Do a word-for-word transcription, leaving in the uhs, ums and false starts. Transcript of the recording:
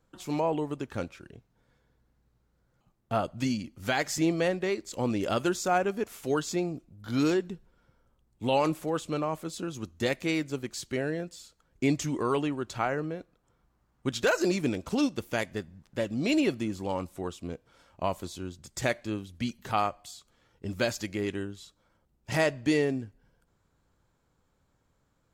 from all over the country. Uh, the vaccine mandates on the other side of it, forcing good law enforcement officers with decades of experience into early retirement, which doesn't even include the fact that, that many of these law enforcement officers, detectives, beat cops, investigators, had been